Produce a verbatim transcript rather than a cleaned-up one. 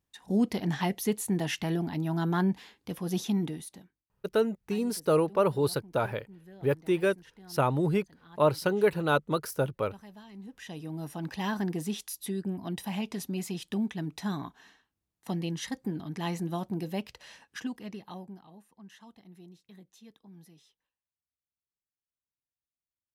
ruhte in halbsitzender Stellung ein junger Mann, der vor sich hindöste. परिवर्तन तीन स्तरों पर हो सकता है, व्यक्तिगत, सामूहिक और संगठनात्मक स्तर पर। Doch er war ein hübscher Junge von klaren Gesichtszügen und verhältnismäßig dunklem Teint. Von den Schritten und leisen Worten geweckt, schlug er die Augen auf und schaute ein wenig irritiert um sich.